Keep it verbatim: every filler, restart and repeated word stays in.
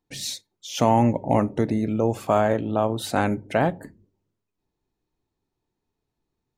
song onto the lo-fi love soundtrack.